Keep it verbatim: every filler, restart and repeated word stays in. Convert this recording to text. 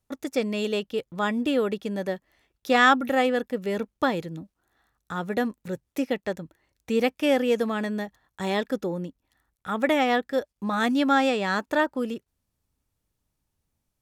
North ചെന്നൈയിലേക്ക് വണ്ടി ഓടിക്കുന്നത് ക്യാബ് ഡ്രൈവർക്ക് വെറുപ്പായിരുന്നു. അവിടം വൃത്തികെട്ടതും തിരക്കേറിയതുമാണെന്ന് അയാൾക്ക് തോന്നി, അവിടെ അയാൾക്ക് മാന്യമായ യാത്രാക്കൂലി